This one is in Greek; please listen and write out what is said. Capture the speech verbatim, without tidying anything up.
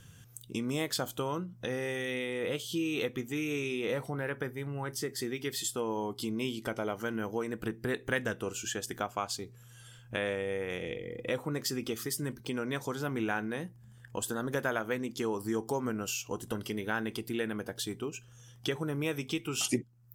Η μία εξ αυτών ε, έχει, επειδή έχουν ρε παιδί μου έτσι εξειδίκευση στο κυνήγι, καταλαβαίνω εγώ, είναι predators ουσιαστικά φάση, ε, έχουν εξειδικευθεί στην επικοινωνία χωρίς να μιλάνε, ώστε να μην καταλαβαίνει και ο διοκόμενος ότι τον κυνηγάνε και τι λένε μεταξύ τους, και έχουν μια δική τους